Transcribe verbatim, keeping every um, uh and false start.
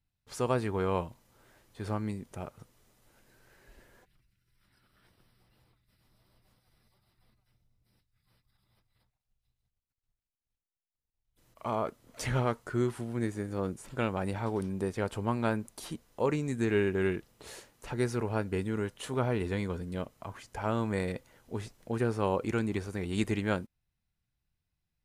없어가지고요. 죄송합니다. 아, 제가 그 부분에 대해서 생각을 많이 하고 있는데 제가 조만간 키 어린이들을 타겟으로 한 메뉴를 추가할 예정이거든요. 아, 혹시 다음에 오시, 오셔서 이런 일이 있어서 얘기 드리면